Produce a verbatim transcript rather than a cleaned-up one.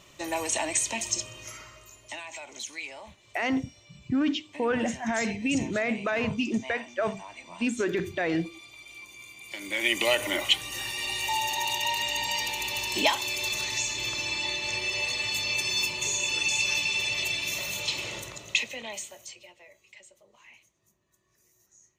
And that was unexpected. And I thought it was real. And huge hole had been made by the impact of the projectile. And then he blackmailed. Yep. Tripp and I slept together because of a lie.